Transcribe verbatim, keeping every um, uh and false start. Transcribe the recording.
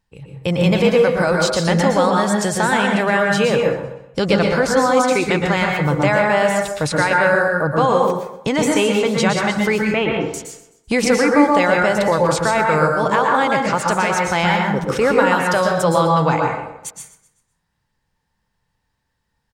An innovative approach to mental wellness designed around you. You'll get a personalized treatment plan from a therapist, prescriber, or both in a safe and judgment-free space. Your Cerebral therapist or prescriber will outline a customized plan with clear milestones along the way.